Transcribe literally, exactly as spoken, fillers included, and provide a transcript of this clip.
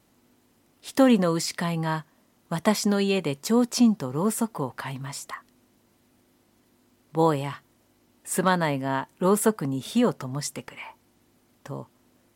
一人の牛飼いが私の家で提灯とろうそくを買いました。坊や、すまないがろうそくに火を灯してくれ、と